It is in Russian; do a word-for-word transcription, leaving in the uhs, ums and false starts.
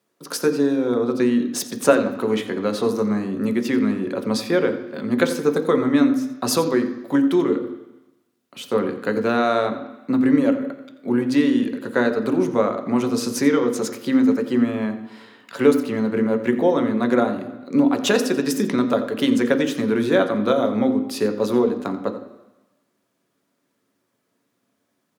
Вот, кстати, вот этой специально, в кавычках, да, созданной негативной атмосферы, мне кажется, это такой момент особой культуры, что ли, когда, например, у людей какая-то дружба может ассоциироваться с какими-то такими хлесткими, например, приколами на грани. Ну, отчасти это действительно так. Какие-нибудь закадычные друзья там, да, могут себе позволить там под